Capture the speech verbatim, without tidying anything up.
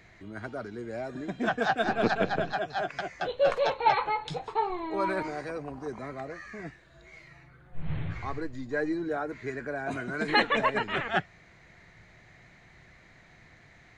ਮੈਂ ਤੁਹਾਡੇ ਲਈ ਵਿਆਹ ਦੀ ਉਹਨੇ ਮੈਂ ਕਿਹਾ ਹੁਣ ਤੇ ਇਦਾਂ ਕਰ ਆਪਣੇ ਜੀਜਾ ਜੀ ਨੂੰ ਲਿਆ ਤੇ ਫੇਰ ਕਰਾਇਆ ਮਿਲਣਾ ਨਹੀਂ।